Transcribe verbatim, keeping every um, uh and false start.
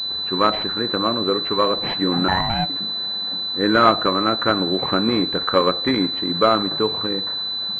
תשובה שכלית, אמרנו, זה לא תשובה רציונלית, אלא הכוונה כאן רוחנית, הכרתית, שהיא באה מתוך